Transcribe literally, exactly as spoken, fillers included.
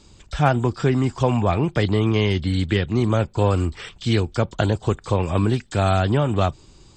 ท่านบ่เคยมีความหวังไปในแง่ดีแบบนี้มาก่อนเกี่ยวกับอนาคตของอเมริกาย้อนว่า